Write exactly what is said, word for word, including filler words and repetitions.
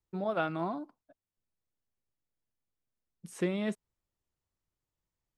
moda, ¿no? Sí, es-